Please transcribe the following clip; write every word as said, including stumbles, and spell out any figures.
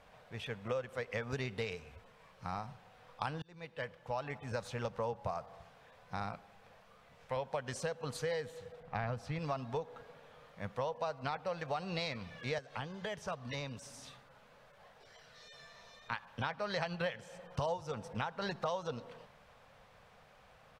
We should glorify every day. Uh, unlimited qualities of Srila Prabhupada. Uh, Prabhupada disciple says, I have seen one book, and Prabhupada not only one name, he has hundreds of names. Uh, not only hundreds, thousands, not only thousands.